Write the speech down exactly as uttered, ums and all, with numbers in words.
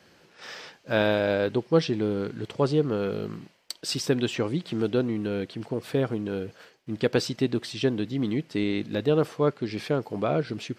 Euh, donc moi j'ai le, le troisième euh, système de survie qui me donne une, qui me confère une, une capacité d'oxygène de dix minutes. Et la dernière fois que j'ai fait un combat, je me suis